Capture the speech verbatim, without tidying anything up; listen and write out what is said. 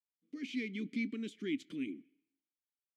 Appreciate you keeping the streets clean.